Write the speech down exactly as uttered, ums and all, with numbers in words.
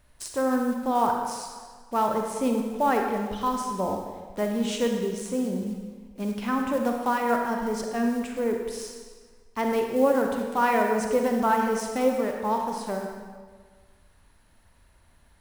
stern thoughts, while it seemed quite impossible that he should be seen, encountered the fire of his own troops, and the order to fire was given by his favorite officer.